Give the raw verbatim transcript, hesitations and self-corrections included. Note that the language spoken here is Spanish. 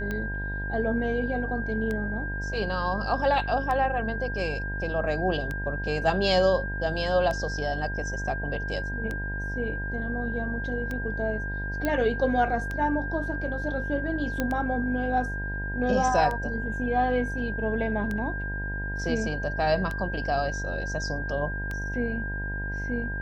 a los medios y a los contenidos, ¿no? Sí, no, ojalá, ojalá realmente que, que lo regulen, porque da miedo, da miedo la sociedad en la que se está convirtiendo. Sí, sí, tenemos ya muchas dificultades. Claro, y como arrastramos cosas que no se resuelven y sumamos nuevas, nuevas Exacto. necesidades y problemas, ¿no? Sí, sí, sí, entonces cada vez más complicado eso, ese asunto. Sí, sí.